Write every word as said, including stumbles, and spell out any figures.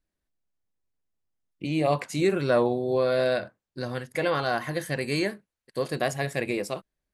في اه كتير. لو لو هنتكلم على حاجة خارجية، انت قلت انت عايز حاجة خارجية صح؟